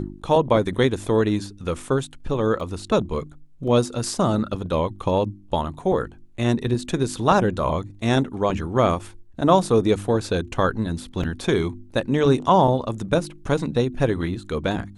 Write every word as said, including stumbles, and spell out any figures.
called by the great authorities the first pillar of the stud book, was a son of a dog called Bon Accord, and it is to this latter dog and Roger Ruff, and also the aforesaid Tartan and Splinter two, that nearly all of the best present-day pedigrees go back.